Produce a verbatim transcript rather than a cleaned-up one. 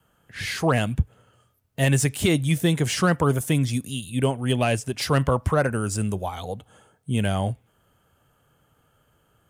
shrimp. And as a kid, you think of shrimp are the things you eat. You don't realize that shrimp are predators in the wild, you know?